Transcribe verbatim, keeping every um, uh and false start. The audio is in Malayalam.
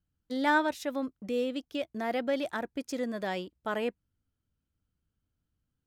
എല്ലാ വർഷവും ദേവിക്ക് നരബലി അർപ്പിച്ചിരുന്നതായി പറയപ്പെടുന്നു.